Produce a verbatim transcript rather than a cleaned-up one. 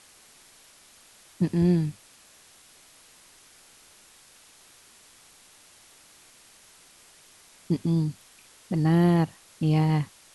Mm-mm. Mm-mm. Benar. Iya.